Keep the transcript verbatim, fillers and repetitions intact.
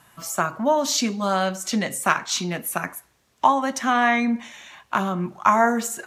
sock wool. She loves to knit socks. She knits socks all the time. Um, ours